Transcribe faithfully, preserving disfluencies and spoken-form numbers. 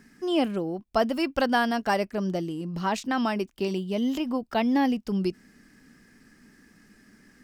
ಸೀನಿಯರ್ರು ಪದವಿಪ್ರದಾನ ಕಾರ್ಯಕ್ರಮ್ದಲ್ಲಿ ಭಾಷಣ ಮಾಡಿದ್ಕೇಳಿ ಎಲ್ರಿಗೂ ಕಣ್ಣಾಲಿ ತುಂಬಿತ್ತು.